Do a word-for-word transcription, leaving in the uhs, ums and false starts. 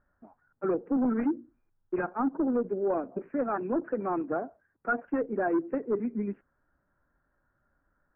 Alors pour lui, il a encore le droit de faire un autre mandat parce qu'il a été élu une